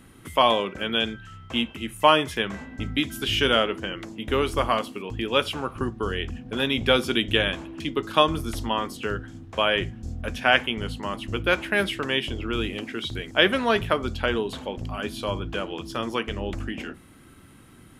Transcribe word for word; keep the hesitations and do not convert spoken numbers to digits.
followed, and then he, he finds him, he beats the shit out of him, he goes to the hospital, he lets him recuperate, and then he does it again. He becomes this monster by attacking this monster, but that transformation is really interesting. I even like how the title is called I Saw the Devil. It sounds like an old preacher.